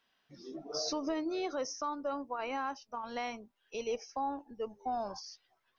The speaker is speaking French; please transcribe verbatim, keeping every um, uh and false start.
Souvenir récent d'un voyage dans l'Inde. Éléphant de bronze.